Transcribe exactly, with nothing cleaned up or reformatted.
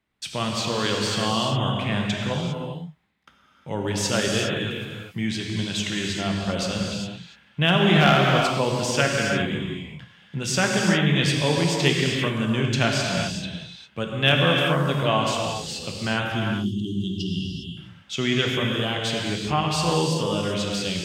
sponsorial psalm or canticle, or recite it if music ministry is not present. Now we have what's called the second reading. And the second reading is always taken from the New Testament, but never from the Gospels of Matthew, Luke, and John. So either from the Acts of the Apostles, the letters of Saint